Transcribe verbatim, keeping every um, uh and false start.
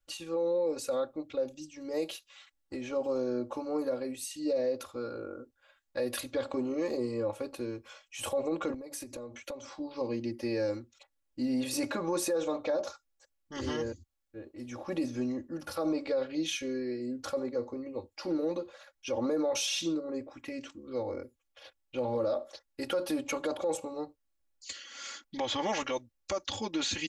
Effectivement, euh, ça raconte la vie du mec et genre euh, comment il a réussi à être euh, à être hyper connu et en fait euh, tu te rends compte que le mec c'était un putain de fou, genre il était euh, il faisait que bosser H vingt-quatre et Mhm. euh, et du coup il est devenu ultra méga riche euh, et ultra méga connu dans tout le monde, genre même en Chine on l'écoutait et tout, genre euh, genre voilà. Et toi t'es- tu regardes quoi en ce moment? Bon, en ce moment, je regarde pas trop de séries